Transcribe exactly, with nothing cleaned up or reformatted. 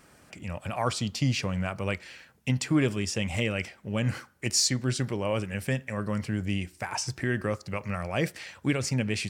you know, an R C T showing that, but like intuitively saying, hey, like when it's super, super low as an infant and we're going through the fastest period of growth development in our life, we don't seem to have issues